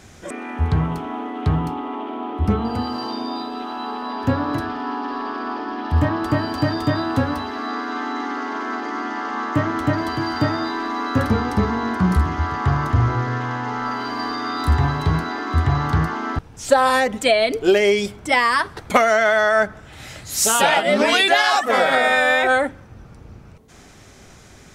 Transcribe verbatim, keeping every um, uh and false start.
Suddenly dapper. Suddenly dapper.